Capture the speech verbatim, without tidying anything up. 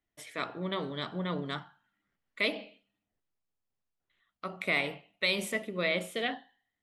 si fa una, una, una, una. Ok? Ok, pensa chi vuoi essere.